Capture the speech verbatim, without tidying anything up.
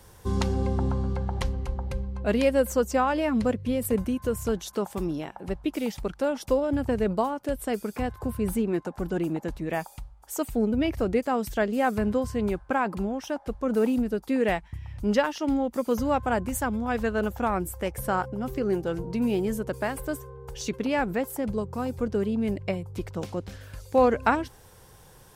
Rrjetet sociale janë bërë pjesë e ditës së çdo fëmie dhe pikërisht për këtë shtohen edhe debatet sa i përket kufizimit të përdorimit të tyre. Së fundmi, këto ditë Australia vendosi një prag moshe të përdorimit të tyre. Ngjashëm u propozua para disa muajve edhe në Francë, teksa në fillim të dy mijë e njëzet e pesës Shqipëria vetë se bllokoi përdorimin e TikTokut. Por është